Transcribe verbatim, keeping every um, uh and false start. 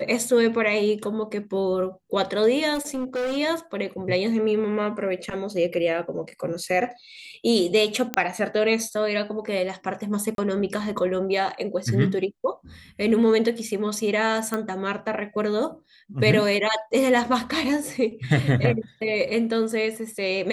Estuve por ahí como que por cuatro días, cinco días, por el cumpleaños de mi mamá aprovechamos, ella quería como que conocer. Y de hecho, para serte honesto, era como que de las partes más económicas de Colombia en cuestión de Ujú, turismo. En un momento quisimos ir a Santa Marta, recuerdo, ujú. pero era es de las más caras. sí. Este, entonces, este,